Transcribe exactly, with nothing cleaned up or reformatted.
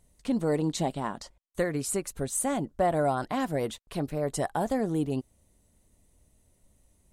Converting checkout. thirty-six percent better on average compared to other leading